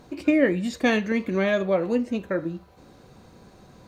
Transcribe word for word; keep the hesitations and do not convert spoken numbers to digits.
Look here, you just kind of drinking right out of the water. What do you think, Herbie?